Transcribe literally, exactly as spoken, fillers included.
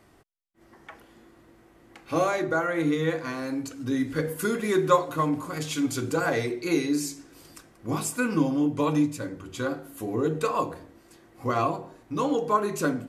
Hi, Barry here, and the pet foodier dot com question today is, what's the normal body temperature for a dog? Well, normal body temp